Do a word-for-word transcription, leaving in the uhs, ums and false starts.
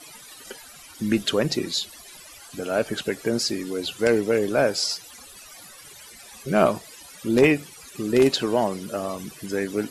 mid-twenties. The life expectancy was very, very less. No, late, later on, um, they will